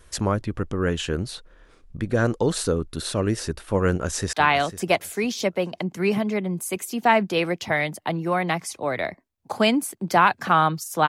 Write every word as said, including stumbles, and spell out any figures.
mighty preparations began also to solicit foreign assistance. Dial to get free shipping and three hundred sixty-five day returns on your next order. Quince.com slash